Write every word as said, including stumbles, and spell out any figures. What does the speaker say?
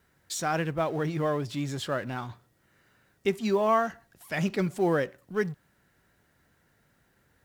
Excited about where you are with Jesus right now? If you are, thank him for it.